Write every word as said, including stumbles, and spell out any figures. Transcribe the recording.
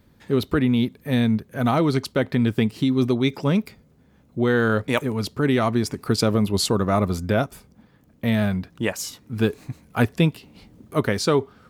It was pretty neat. And, and I was expecting to think he was the weak link, where yep. it was pretty obvious that Chris Evans was sort of out of his depth. And yes, that I think, okay, so